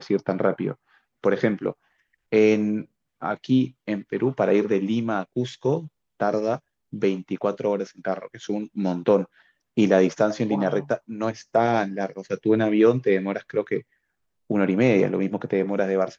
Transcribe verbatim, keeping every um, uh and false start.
ir tan rápido. Por ejemplo, en, aquí en Perú, para ir de Lima a Cusco, tarda veinticuatro horas en carro, que es un montón. Y la distancia en línea Wow. recta no es tan larga. O sea, tú en avión te demoras creo que una hora y media, lo mismo que te demoras de Barcelona